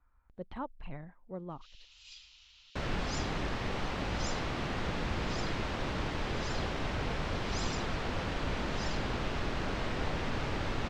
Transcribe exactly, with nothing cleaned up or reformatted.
The top pair were locked.